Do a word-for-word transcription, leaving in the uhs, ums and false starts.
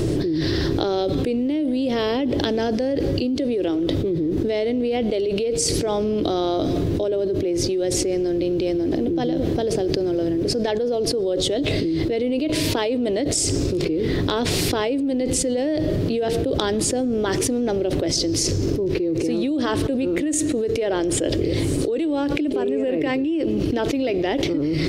Mm-hmm. Uh, pinne we had another interview round mm-hmm. wherein we had delegates from uh, all over the place, U S A and India and mm-hmm. pala pala sthalathu nullavaraundu. So that was also virtual, mm-hmm. wherein you get five minutes. Okay. Our five minutes la you have to answer maximum number of questions. Okay, okay. So you have to be crisp with your answer. Yes. Oru vaakil parnu irkangi nothing like that. Mm-hmm.